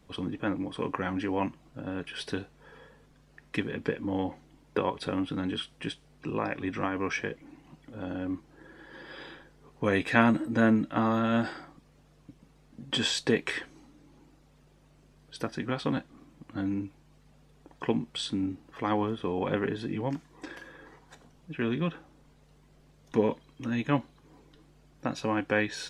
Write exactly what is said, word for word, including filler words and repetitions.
or something, depending on what sort of ground you want, uh, just to give it a bit more dark tones, and then just, just lightly dry brush it um, where you can. Then uh, just stick static grass on it, and clumps and flowers or whatever it is that you want. It's really good. But there you go. That's how I base